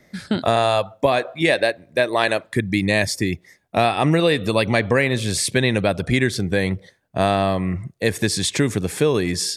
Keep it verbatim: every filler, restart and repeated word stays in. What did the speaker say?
uh, but yeah, that that lineup could be nasty. Uh, I'm really like my brain is just spinning about the Peterson thing. Um, if this is true for the Phillies,